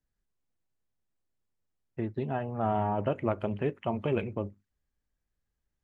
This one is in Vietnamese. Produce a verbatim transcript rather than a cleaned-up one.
Thì tiếng Anh là rất là cần thiết trong cái lĩnh vực